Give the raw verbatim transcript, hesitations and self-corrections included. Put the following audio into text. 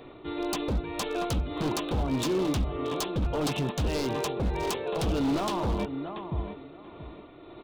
Hooked on you, all you can say, all along.